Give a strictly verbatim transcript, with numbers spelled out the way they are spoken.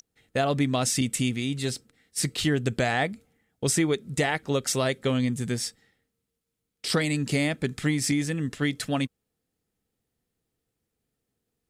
That'll be must-see T V. Just secured the bag. We'll see what Dak looks like going into this training camp and preseason and pre twenty.